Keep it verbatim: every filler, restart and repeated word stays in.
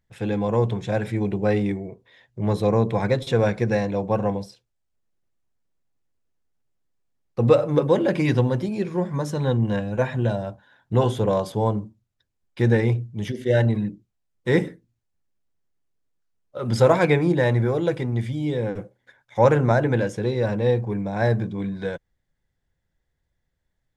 في الامارات ومش عارف ايه ودبي و- ومزارات وحاجات شبه كده يعني لو بره مصر. طب ب- بقول لك ايه، طب ما تيجي نروح مثلا رحله الاقصر اسوان كده، ايه نشوف يعني ال... ايه. بصراحه جميله يعني، بيقول لك ان في حوار المعالم الاثريه هناك والمعابد